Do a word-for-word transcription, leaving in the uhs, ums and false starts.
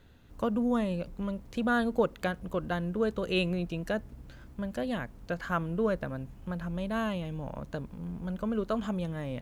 ก็ด้วยมันที่บ้านก็กดกันกดดันด้วยตัวเองจริงๆก็มันก็อยากจะทำด้วยแต่มันมันทำไม่ได้ไงหมอแต่มันก็ไม่รู้ต้องทำยังไงอ่ะ